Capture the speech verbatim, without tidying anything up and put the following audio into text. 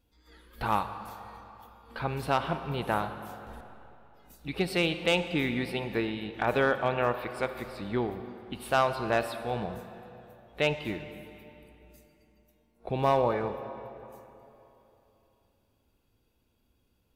다 감사합니다. You can say thank you using the other honorific suffix yo. It sounds less formal. Thank you. 고마워요.